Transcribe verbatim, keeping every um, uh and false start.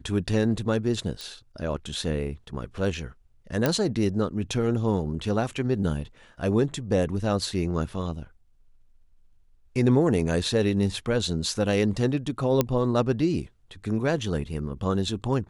to attend to my business, I ought to say, to my pleasure. And as I did not return home till after midnight, I went to bed without seeing my father. In the morning I said in his presence that I intended to call upon Labadie to congratulate him upon his appointment.